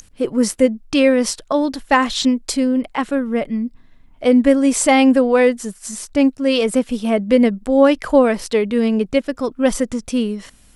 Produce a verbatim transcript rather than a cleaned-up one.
It was the dearest old-fashioned tune ever written, and Billy sang the words as distinctly as if he had been a boy chorister doing a difficult recitative.